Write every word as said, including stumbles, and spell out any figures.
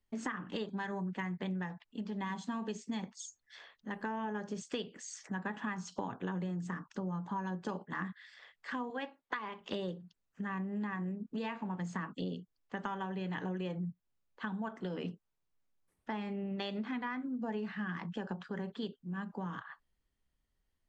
สามเอกมารวมกันเป็นแบบ international business แล้วก็ logistics แล้วก็ transport เราเรียนสามตัวพอเราจบนะเขาเวทแตกเอกนั้นนั้นแยกออกมาเป็นสามเอกแต่ตอนเราเรียนอะเราเรียนทั้งหมดเลยเป็นเน้นทางด้านบริหารเกี่ยวกับธุรกิจมากกว่า